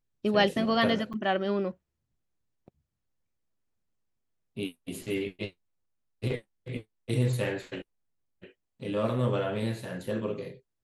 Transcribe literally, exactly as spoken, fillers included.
Sí, Igual tengo sí, ganas de pero comprarme uno. y, y sí, es, es- es esencial. El horno para mí es esencial porque